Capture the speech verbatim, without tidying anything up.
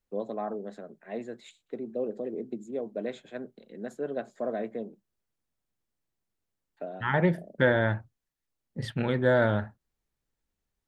في الوطن العربي مثلا عايزه تشتري الدوري الايطالي بقيت بتذيعه ببلاش عشان الناس ترجع تتفرج عليه تاني. ف عارف آه، اسمه ايه ده؟